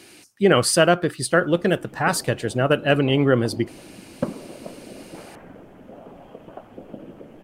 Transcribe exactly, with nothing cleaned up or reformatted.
you know, set up, if you start looking at the pass catchers, now that Evan Ingram has become